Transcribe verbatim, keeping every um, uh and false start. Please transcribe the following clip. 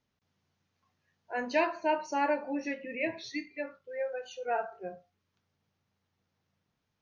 Анчах сап-сарӑ куҫӑ тӳрех шитлӗх туйӑмӗ ҫуратрӗ.